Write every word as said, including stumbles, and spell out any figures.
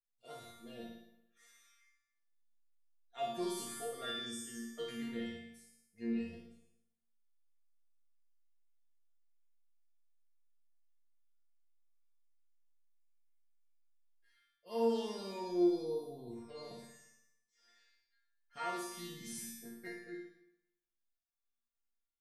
Oh man, I'm close to four. Like is is okay. Give me a hint. Give me a hint. Oh, oh house keys.